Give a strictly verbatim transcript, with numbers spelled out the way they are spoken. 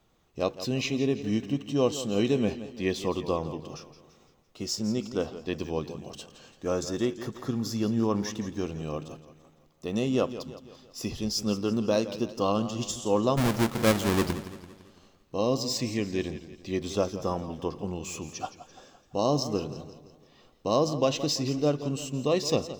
"Yaptığın şeylere büyüklük diyorsun, öyle mi?" diye sordu Dumbledore. "Kesinlikle," dedi Voldemort. Gözleri kıpkırmızı yanıyormuş gibi görünüyordu. "Deney yaptım. Sihrin sınırlarını belki de daha önce hiç zorlanmadığı kadar zorladım." "Bazı sihirlerin," diye düzeltti Dumbledore onu usulca. "Bazılarının. Bazı başka sihirler konusundaysa